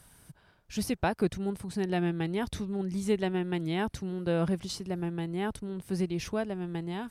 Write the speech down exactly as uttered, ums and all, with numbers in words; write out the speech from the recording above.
je sais pas, que tout le monde fonctionnait de la même manière, tout le monde lisait de la même manière, tout le monde euh, réfléchissait de la même manière, tout le monde faisait les choix de la même manière.